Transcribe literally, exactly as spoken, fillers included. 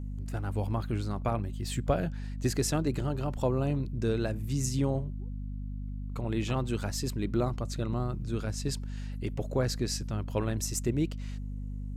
vous devez en avoir marre que je vous en parle, mais qui est super, c'est que c'est un des grands, grands problèmes de la vision qu'ont les gens du racisme, les Blancs particulièrement du racisme, et pourquoi est-ce que c'est un problème systémique.